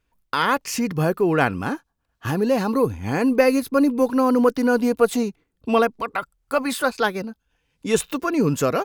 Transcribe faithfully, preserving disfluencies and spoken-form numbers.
आठ सिट भएको उडानमा हामीलाई हाम्रो ह्यान्ड ब्यागेज पनि बोक्न अनुमति नदिएपछि मलाई पटक्क विश्वास लागेन। यस्तो पनि हुन्छ र?